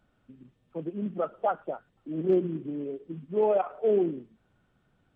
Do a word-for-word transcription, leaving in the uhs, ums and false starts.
for the infrastructure when the employer owns